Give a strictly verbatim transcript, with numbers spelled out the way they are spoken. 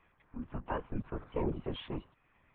высота семьсот семьдесят шесть.